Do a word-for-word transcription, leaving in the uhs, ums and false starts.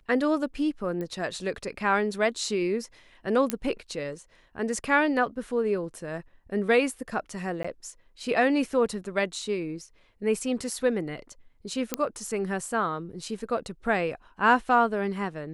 And all the people in the church looked at Karen's red shoes and all the pictures, and as Karen knelt before the altar and raised the cup to her lips, she only thought of the red shoes, and they seemed to swim in it, and she forgot to sing her psalm, and she forgot to pray, "Our Father in heaven."